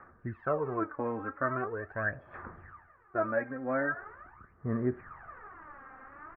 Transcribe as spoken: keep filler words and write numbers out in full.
These solid wood coils are permanently attached by magnet wire, and if